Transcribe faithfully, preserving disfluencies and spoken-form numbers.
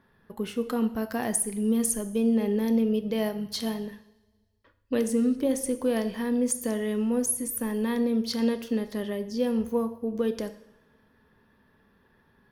kushuka mpaka asilimia sabini na nane mida ya mchana. Mwezi mpya siku ya Alhamis tarehe mosi saa nane mchana tunatarajia mvua kubwa ita